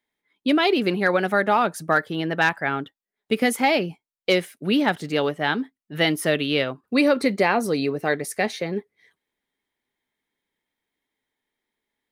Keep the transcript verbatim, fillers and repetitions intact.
You might even hear one of our dogs barking in the background. Because hey, if we have to deal with them, then so do you. We hope to dazzle you with our discussion.